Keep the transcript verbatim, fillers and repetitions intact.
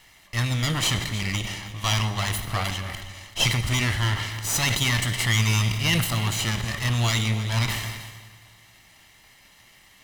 and the membership community, Vital Life Project. She completed her psychiatric training and fellowship at N Y U Medical